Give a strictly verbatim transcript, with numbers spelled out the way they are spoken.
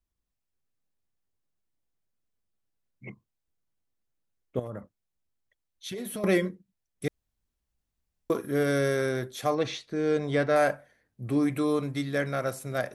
Doğru. Şey sorayım. e, çalıştığın ya da duyduğun dillerin arasında